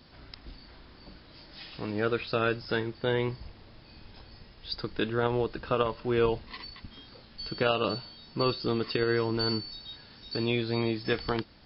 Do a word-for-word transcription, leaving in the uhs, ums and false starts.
On the other side, same thing. Just took the Dremel with the cutoff wheel, took out uh, most of the material, and then been using these different